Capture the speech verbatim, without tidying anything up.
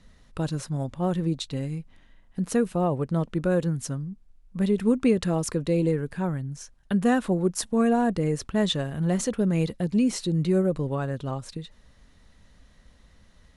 but a small part of each day, and so far would not be burdensome. But it would be a task of daily recurrence, and therefore would spoil our day's pleasure unless it were made at least endurable while it lasted.